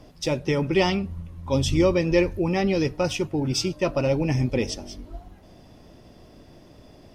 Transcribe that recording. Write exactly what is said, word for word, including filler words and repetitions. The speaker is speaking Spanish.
Chateaubriand consiguió vender un año de espacio publicista para algunas empresas.